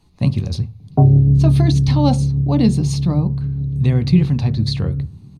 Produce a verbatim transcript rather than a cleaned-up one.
Thank you, Leslie. So first, tell us, what is a stroke? There are two different types of stroke.